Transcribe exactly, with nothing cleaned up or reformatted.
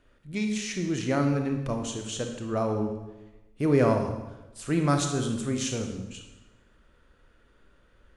Guiche, who was young and impulsive, said to Raoul, "Here we are, three masters and three servants.